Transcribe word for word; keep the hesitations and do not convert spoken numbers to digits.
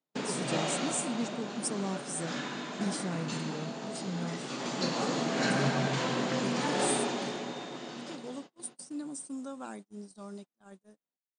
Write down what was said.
Kızacağız. Nasıl bir toplumsal hafıza inşa ediliyor? Şunlar. Peki Holocaust sinemasında verdiğiniz örneklerde